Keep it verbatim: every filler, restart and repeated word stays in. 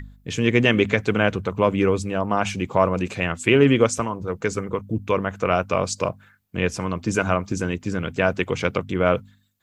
és mondjuk egy en bé kettőben el tudtak lavírozni a második, harmadik helyen fél évig, aztán onnantól kezdve, amikor Kutor megtalálta azt a, még egyszer mondom, tizenhárom, tizennégy, tizenöt játékosát, akivel